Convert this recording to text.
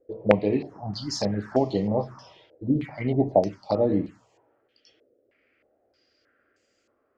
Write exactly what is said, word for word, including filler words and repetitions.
Das Modell und die seines Vorgängers lief einige Zeit parallel.